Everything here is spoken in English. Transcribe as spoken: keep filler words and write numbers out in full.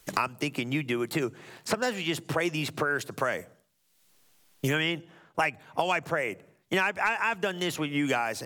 I'm thinking you do it too. Sometimes we just pray these prayers to pray. You know what I mean? Like, oh, I prayed. You know, I, I, I've done this with you guys.